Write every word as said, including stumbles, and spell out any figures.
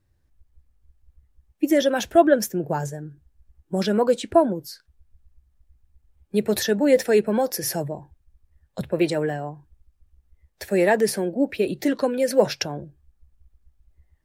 Widzę, że masz problem z tym głazem. Może mogę ci pomóc? Nie potrzebuję twojej pomocy, sowo, odpowiedział Leo. Twoje rady są głupie i tylko mnie złoszczą.